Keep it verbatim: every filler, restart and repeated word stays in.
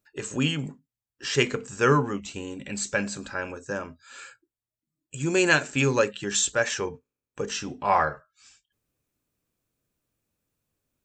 if we shake up their routine and spend some time with them, you may not feel like you're special, but you are.